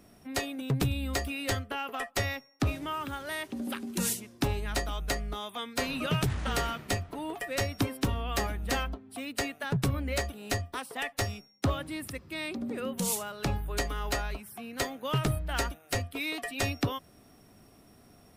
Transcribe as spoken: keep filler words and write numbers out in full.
Menininho que andava a pé e mó ralé, só que hoje tem a tal da nova meiota. Bico feio discórdia, cheio de tatu negrinho, acha que pode ser quem? Eu vou além, foi mal aí se não gosta. Sei que te encontro.